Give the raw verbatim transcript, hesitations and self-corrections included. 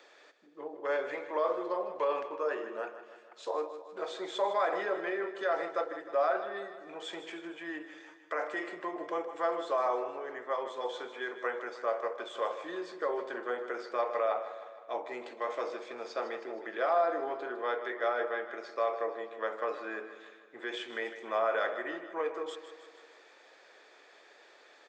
é, vinculados a um banco daí, né? Só, assim, só varia meio que a rentabilidade no sentido de para que, que o banco vai usar. Um ele vai usar o seu dinheiro para emprestar para a pessoa física, outro ele vai emprestar para alguém que vai fazer financiamento imobiliário, outro ele vai pegar e vai emprestar para alguém que vai fazer investimento na área agrícola. Então